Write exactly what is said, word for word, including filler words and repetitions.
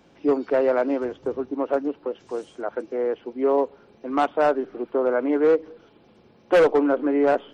que hay a la nieve estos últimos años, pues pues la gente subió en masa, disfrutó de la nieve, todo con unas medidas